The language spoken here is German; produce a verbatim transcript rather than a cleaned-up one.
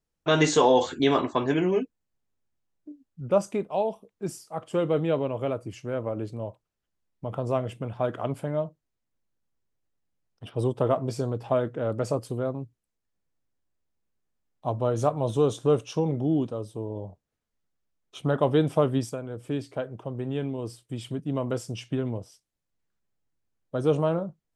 dann nicht so auch jemanden vom Himmel holen? Das geht auch, ist aktuell bei mir aber noch relativ schwer, weil ich noch, man kann sagen, ich bin Hulk-Anfänger. Ich versuche da gerade ein bisschen mit Hulk äh, besser zu werden. Aber ich sag mal so, es läuft schon gut. Also ich merke auf jeden Fall, wie ich seine Fähigkeiten kombinieren muss, wie ich mit ihm am besten spielen muss. Weißt du, was ich meine?